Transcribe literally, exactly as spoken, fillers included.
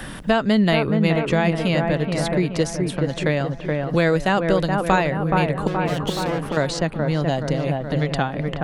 About midnight, we made a dry camp at a discreet distance from the trail, where, without building a fire, we made a cold for our second meal that day, and retired.